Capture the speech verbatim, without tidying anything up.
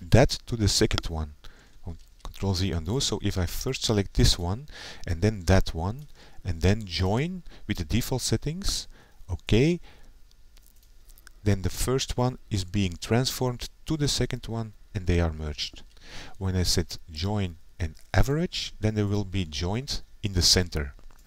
that to the second one. Control Z undo. So if I first select this one and then that one and then join with the default settings, okay, then the first one is being transformed to the second one and they are merged. When I set join and average, then they will be joined in the center.